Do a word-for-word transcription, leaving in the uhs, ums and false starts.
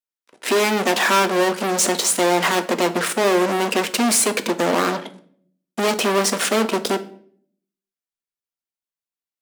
fearing that hard walking such as they had had the day before would make her too sick to go out. Yet he was afraid to keep